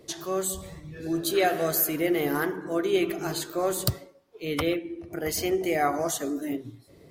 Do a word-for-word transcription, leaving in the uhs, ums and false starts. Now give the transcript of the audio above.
Askoz gutxiago zirenean, horiek askoz ere presenteago zeuden.